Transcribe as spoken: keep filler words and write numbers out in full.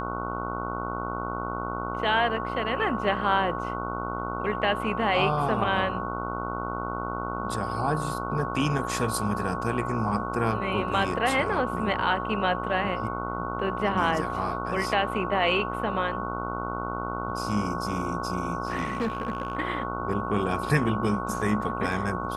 चार अक्षर है ना, जहाज। उल्टा सीधा एक समान। हाँ, जहाज में तीन अक्षर समझ रहा था, लेकिन मात्रा नहीं, मात्रा है ना उसमें, आ की मात्रा है, तो जी जहाज। जहाज। उल्टा सीधा एक समान। जी जी जी जी। बिल्कुल, आपने बिल्कुल सही पकड़ा है। मैं